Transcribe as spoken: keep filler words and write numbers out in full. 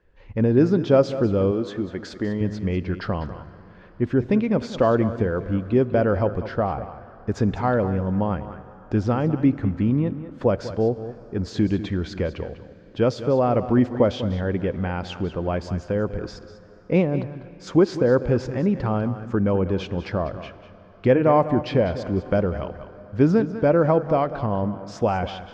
And it isn't just for those who've experienced major trauma. If you're thinking of starting therapy, give BetterHelp a try. It's entirely online, designed to be convenient, flexible, and suited to your schedule. Just fill out a brief questionnaire to get matched with a licensed therapist. And switch therapists anytime for no additional charge. Get it off your chest with BetterHelp. Visit betterhelp dot com slash